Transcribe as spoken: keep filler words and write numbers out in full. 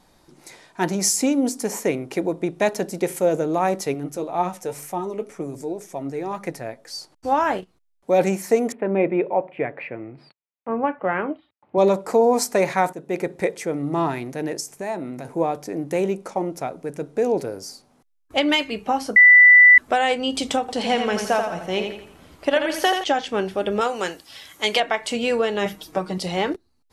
And he seems to think it would be better to defer the lighting until after final approval from the architects. Why? Well, he thinks there may be objections. On what grounds? Well, of course, they have the bigger picture in mind, and it's them who are in daily contact with the builders. It may be possible, but I need to talk to him myself, I think. Could I reserve judgment for the moment and get back to you when I've spoken to him?